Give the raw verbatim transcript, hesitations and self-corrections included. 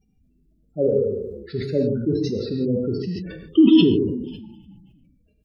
Alors, je fais un petit, à ce moment précis, tous ceux